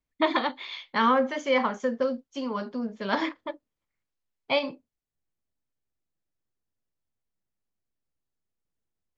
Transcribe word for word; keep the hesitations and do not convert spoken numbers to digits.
然后这些好吃都进我肚子了。哎，